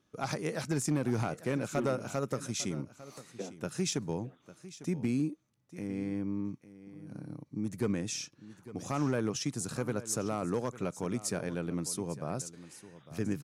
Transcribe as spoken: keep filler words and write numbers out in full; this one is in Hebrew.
אחד הסצנריוהات, כן? אחד התרחישים. תרחיש שבו, טיבי מתגמש, מוכן אולי להושיט איזה חבל הצלה, לא רק לקואליציה, אלא למנסור עבאס,